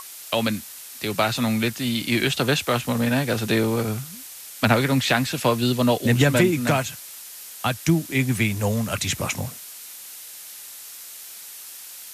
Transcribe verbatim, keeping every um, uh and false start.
Jo, men det er jo bare sådan nogle lidt i, i øst- og vest-spørgsmål, mener jeg ikke? Altså, det er jo... Øh, man har jo ikke nogen chance for at vide, hvornår Olsenbanden... Jamen, jeg ved er... godt, at du ikke ved nogen af de spørgsmål.